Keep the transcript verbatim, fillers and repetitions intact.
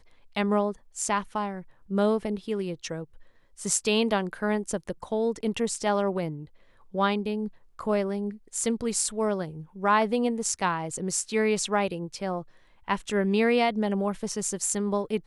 emerald, sapphire, mauve, and heliotrope, sustained on currents of the cold interstellar wind, winding, coiling, simply swirling, writhing in the skies, a mysterious writing till, after a myriad metamorphosis of symbol, it